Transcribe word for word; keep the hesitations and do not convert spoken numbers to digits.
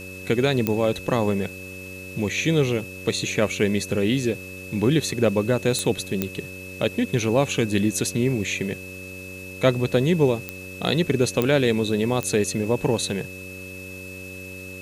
когда они бывают правыми. Мужчины же, посещавшие мистера Изи, были всегда богатые собственники, отнюдь не желавшие делиться с неимущими. Как бы то ни было, они предоставляли ему заниматься этими вопросами.